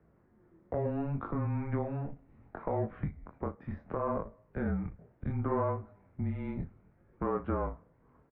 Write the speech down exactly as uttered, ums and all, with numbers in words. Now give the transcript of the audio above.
Ong Keun-yong, Taufik Batista, and Indranee Rajah.